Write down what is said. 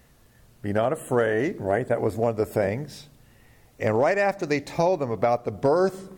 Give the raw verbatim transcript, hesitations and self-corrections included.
Be not afraid, right? That was one of the things. And right after they told them about the birth